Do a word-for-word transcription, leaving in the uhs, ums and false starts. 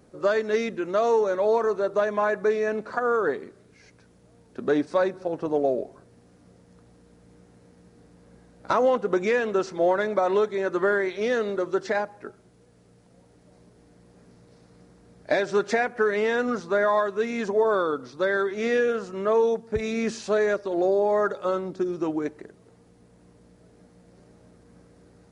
They need to know in order that they might be encouraged to be faithful to the Lord. I want to begin this morning by looking at the very end of the chapter. As the chapter ends, there are these words, "There is no peace, saith the Lord, unto the wicked."